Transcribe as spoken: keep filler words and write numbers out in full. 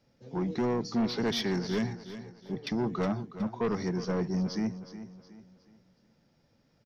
uburyo bw'imikoreshereze ku kibuga no korohereza abagenzi